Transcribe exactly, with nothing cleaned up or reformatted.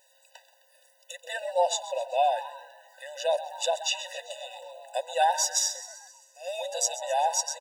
E pelo nosso trabalho, eu já, já tive aqui ameaças, muitas ameaças,